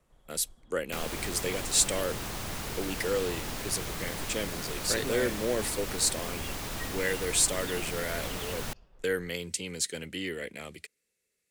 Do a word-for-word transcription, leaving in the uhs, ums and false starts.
us right now because they got to start a week early because they're preparing for Champions League. So right, they're right. more focused on where their starters are at and what their main team is going to be right now because